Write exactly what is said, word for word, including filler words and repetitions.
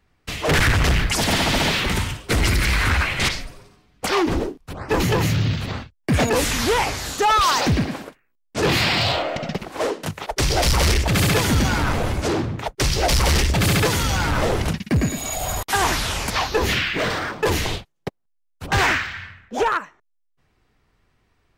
Yes, die!